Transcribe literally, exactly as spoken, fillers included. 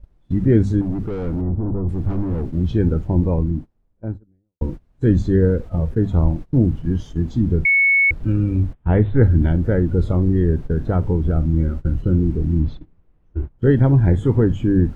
即便是一个年轻公司，他们有无限的创造力，但是没有这些呃非常物质实际的，嗯，还是很难在一个商业的架构下面很顺利的运行。所以他们还是会去